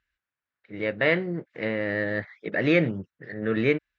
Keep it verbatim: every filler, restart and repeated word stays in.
في اليابان آآ يبقى الين، لإنه الين